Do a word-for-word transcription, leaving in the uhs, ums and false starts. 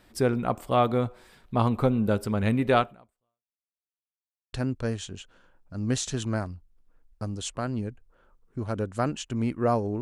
Zellenabfrage machen können, dazu meine Handydaten. Ten paces and missed his man, and the Spaniard, who had advanced to meet Raoul,